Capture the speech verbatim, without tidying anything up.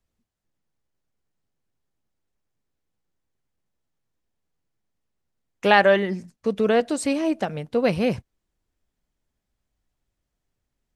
Claro, el futuro de tus hijas y también tu vejez.